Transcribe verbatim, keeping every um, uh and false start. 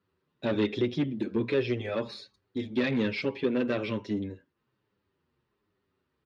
Avec l'équipe de Boca Juniors, il gagne un championnat d'Argentine.